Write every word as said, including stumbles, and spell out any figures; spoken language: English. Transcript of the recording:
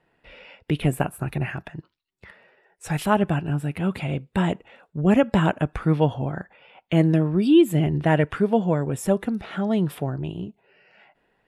because that's not going to happen. So I thought about it and I was like, okay, but what about approval whore? And the reason that approval whore was so compelling for me